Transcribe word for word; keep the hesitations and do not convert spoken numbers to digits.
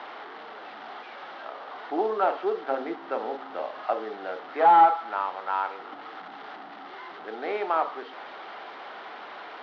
पूर्ण शुद्ध नित्य मुक्त अभिन्नत्यात् नामनानि. The name of Krishna